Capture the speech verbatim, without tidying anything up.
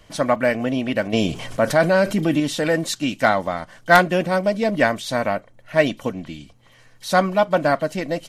สำหรับแรงมื้อนี้มีดังนี้ประธานาธิบดีเซเลนสกี้กล่าวว่าการเดินทางมาเยี่ยมยามสหรัฐให้ผลดีสำหรับบรรดาประเทศใน